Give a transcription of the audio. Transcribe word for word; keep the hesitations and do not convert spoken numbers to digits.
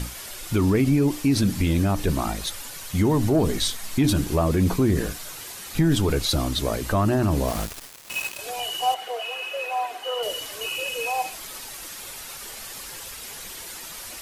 The radio isn't being optimized. Your voice isn't loud and clear. Here's what it sounds like on analog.